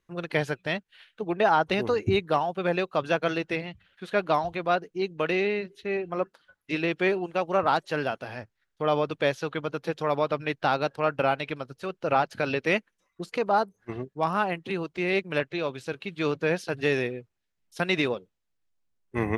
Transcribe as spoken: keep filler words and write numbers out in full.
हम कह सकते हैं। तो गुंडे आते हैं तो हम्म। एक गांव पे पहले वो कब्जा कर लेते हैं, फिर उसका गांव के बाद एक बड़े से मतलब जिले पे उनका पूरा राज चल जाता है। थोड़ा बहुत पैसों की मदद से, थोड़ा बहुत अपनी ताकत, थोड़ा डराने की मदद से वो तो राज कर लेते हैं। उसके बाद हम्म। वहां एंट्री होती है एक मिलिट्री ऑफिसर की, जो होते हैं संजय देव, सनी देओल। हम्म।